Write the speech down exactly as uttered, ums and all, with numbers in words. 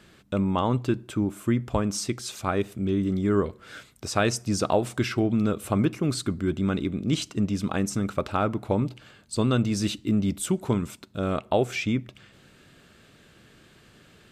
amounted to three point six five million euro. Das heißt, diese aufgeschobene Vermittlungsgebühr, die man eben nicht in diesem einzelnen Quartal bekommt, sondern die sich in die Zukunft äh, aufschiebt,